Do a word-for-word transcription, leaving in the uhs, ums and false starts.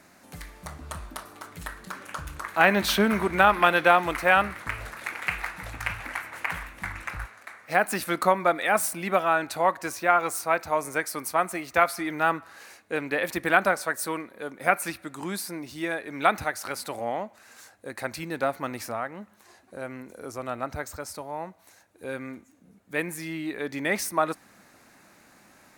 Einen schönen guten Abend, meine Damen und Herren. Herzlich willkommen beim ersten liberalen Talk des Jahres zweitausendsechsundzwanzig. Ich darf Sie im Namen der F D P-Landtagsfraktion herzlich begrüßen hier im Landtagsrestaurant. Kantine darf man nicht sagen, sondern Landtagsrestaurant. Wenn Sie die nächsten Male